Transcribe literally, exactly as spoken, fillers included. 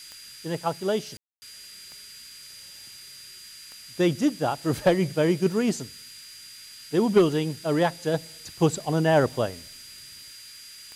in a calculation. They did that for a very, very good reason. They were building a reactor to put on an aeroplane.